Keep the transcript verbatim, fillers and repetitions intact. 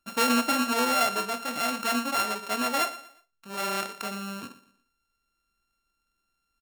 تخيل مثلا هو بابا كان قاعد جنبه على الكنبة وكان